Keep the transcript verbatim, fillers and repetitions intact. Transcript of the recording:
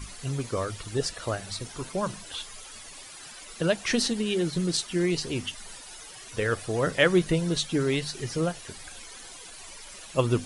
in regard to this class of performers. Electricity is a mysterious agent. Therefore, everything mysterious is electric. Of the